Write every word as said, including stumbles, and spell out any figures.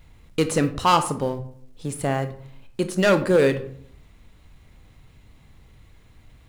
"It's impossible," he said. "It's no good."